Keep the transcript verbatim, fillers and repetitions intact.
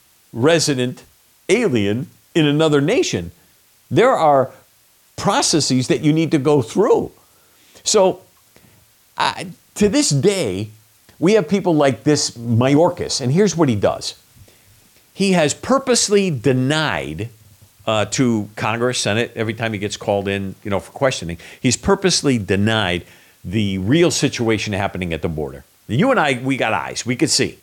resident alien in another nation. There are processes that you need to go through. So uh, to this day, we have people like this Mayorkas, and here's what he does. He has purposely denied uh, to Congress, Senate, every time he gets called in, you know, for questioning, he's purposely denied the real situation happening at the border. You and I, we got eyes. We could see.